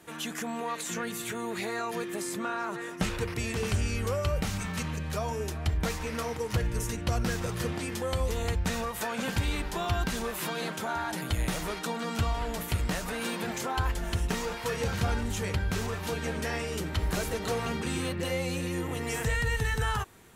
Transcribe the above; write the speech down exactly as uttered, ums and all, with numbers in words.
You can walk straight through hell with a smile. You could be the hero, you could get the gold. Breaking all the records they thought never could be broke. Yeah, do it for your people, do it for your pride. Are you ever gonna know if you never even try? Do it for your country, do it for your name, cause there's gonna be a day when you're